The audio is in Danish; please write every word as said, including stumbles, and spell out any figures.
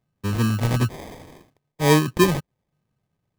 Og det